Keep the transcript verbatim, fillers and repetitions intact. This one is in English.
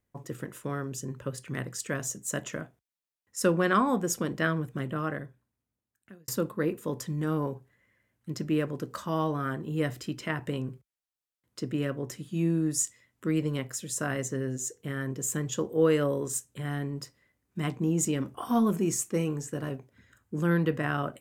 different forms and post-traumatic stress, et cetera. So when all of this went down with my daughter, I was so grateful to know and to be able to call on E F T tapping, to be able to use breathing exercises and essential oils and magnesium, all of these things that I've learned about